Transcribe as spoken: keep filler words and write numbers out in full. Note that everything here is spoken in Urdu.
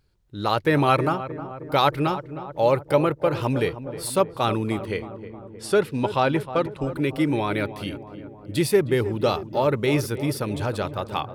لاتیں مارنا، کاٹنا اور کمر پر حملے سب قانونی تھے، صرف مخالف پر تھوکنے کی ممانعت تھی، جسے بے ہودہ اور بے عزتی سمجھا جاتا تھا۔